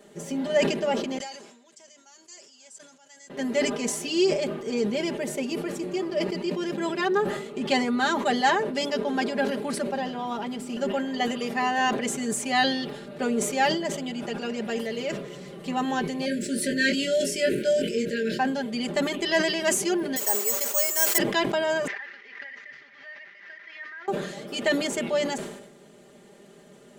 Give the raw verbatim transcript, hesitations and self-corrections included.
Sin duda que esto va a generar mucha demanda y eso nos van a entender que sí eh, debe seguir persistiendo este tipo de programas y que además ojalá venga con mayores recursos para los años siguientes con la delegada presidencial provincial, la señorita Claudia Pailalev, que vamos a tener un funcionario, ¿cierto?, eh, trabajando directamente en la delegación, donde también se pueden acercar para esclarecer sus dudas respecto a este llamado y también se pueden hacer